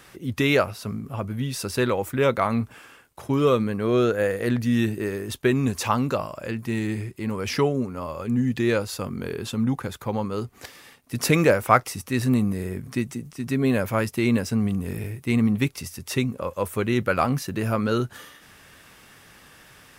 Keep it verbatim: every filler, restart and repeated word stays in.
idéer, som har bevist sig selv over flere gange, krydret med noget af alle de øh, spændende tanker, og alle de innovationer og nye idéer, som, øh, som Lukas kommer med. Det tænker jeg faktisk, det er sådan en, øh, det, det, det mener jeg faktisk, det er en af sådan min, øh, det er en af mine vigtigste ting, at, at få det i balance, det her med,